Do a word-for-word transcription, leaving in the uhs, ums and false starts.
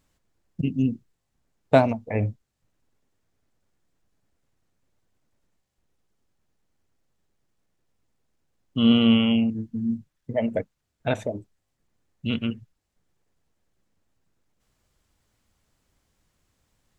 م- م. فاهمك، ايوه. مم. فهمتك. انا فهمت. م- م.